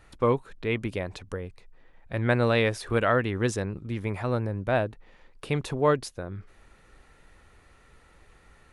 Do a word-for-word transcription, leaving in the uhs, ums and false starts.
spoke, day began to break, and Menelaus, who had already risen, leaving Helen in bed, came towards them.